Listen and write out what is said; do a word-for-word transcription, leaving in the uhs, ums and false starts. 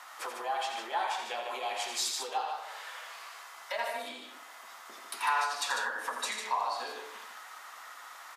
from reaction to reaction that we actually split up. Fe has to turn from two positive